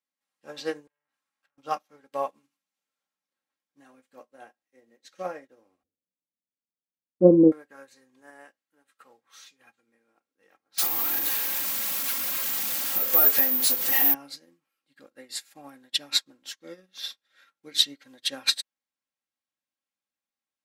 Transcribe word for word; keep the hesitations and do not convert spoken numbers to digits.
goes in, comes up through the bottom. Now we've got that in its cradle. The mirror goes in there, and of course you have a mirror at the other side. At both ends of the housing, you've got these fine adjustment screws, which you can adjust